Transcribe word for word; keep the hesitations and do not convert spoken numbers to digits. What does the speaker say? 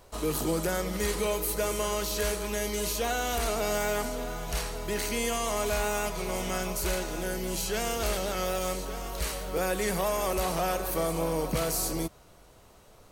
به خودم میگفتم عاشق نمیشم، بی خیال عقل و منطق نمیشم، ولی حالا حرفمو پس می